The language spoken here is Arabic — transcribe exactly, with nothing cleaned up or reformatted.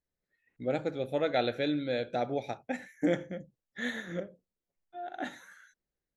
يبقى انا كنت بتفرج على فيلم بتاع بوحة.